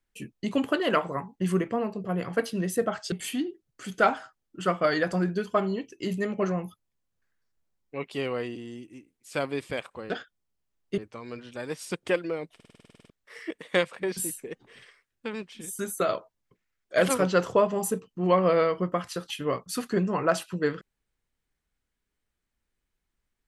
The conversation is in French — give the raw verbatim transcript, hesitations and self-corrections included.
Tu il comprenait l'ordre, hein, il voulait pas en entendre parler. En fait, il me laissait partir. Puis, plus tard, genre, heu, il attendait deux trois minutes et il venait me rejoindre. Ok, ouais, il, il savait faire, quoi. Il Et était en mode, je la laisse se calmer un peu. Et après, j'y c vais. Ça me tue. c'est ça. Elle sera déjà trop avancée pour pouvoir, heu, repartir, tu vois? Sauf que non, là, je pouvais vr